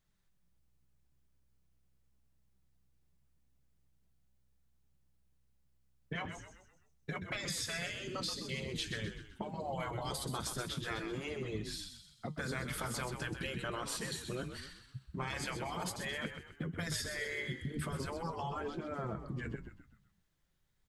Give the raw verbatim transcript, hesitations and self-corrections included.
Eu, eu pensei no seguinte, como eu gosto bastante de animes, apesar de fazer um tempinho que eu não assisto, né? Mas eu gosto, e eu pensei em fazer uma loja de